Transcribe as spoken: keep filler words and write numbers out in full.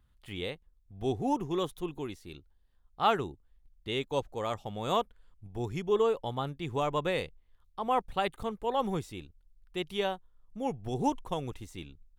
ছাত্ৰীয়ে বহুত হুলস্থুল কৰিছিল আৰু টে'ক অফ কৰাৰ সময়ত বহিবলৈ অমান্তি হোৱাৰ বাবে আমাৰ ফ্লাইটখন পলম হৈছিল তেতিয়া মোৰ বহুত খং উঠিছিল।